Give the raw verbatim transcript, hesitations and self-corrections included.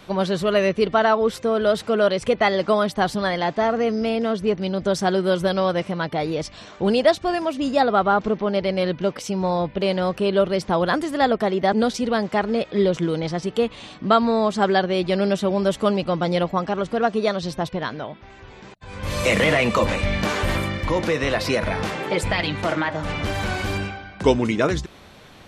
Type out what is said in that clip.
Como se suele decir, para gusto los colores. ¿Qué tal? ¿Cómo estás? Una de la tarde, menos diez minutos. Saludos de nuevo de Gemma Calles. Unidas Podemos Villalba va a proponer en el próximo pleno que los restaurantes de la localidad no sirvan carne los lunes. Así que vamos a hablar de ello en unos segundos con mi compañero Juan Carlos Cuerva, que ya nos está esperando. Herrera en COPE. COPE de la Sierra. Estar informado. Comunidades de...